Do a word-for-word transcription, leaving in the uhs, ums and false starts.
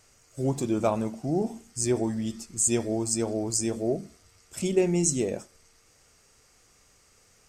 Route de Warnecourt, zéro huit, zéro zéro zéro Prix-lez-Mézières